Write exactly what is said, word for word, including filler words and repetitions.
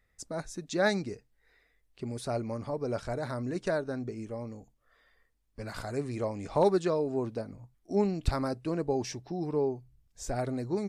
بحث جنگه که مسلمان ها بالاخره حمله کردن به ایران و بالاخره ویرانی ها به جا آوردن و اون تمدن با شکوه رو سرنگون